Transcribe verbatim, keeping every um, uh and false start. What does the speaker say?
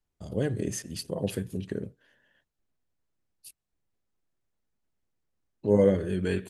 Ah ouais, mais c'est l'histoire en fait. Donc, euh, voilà, et ben,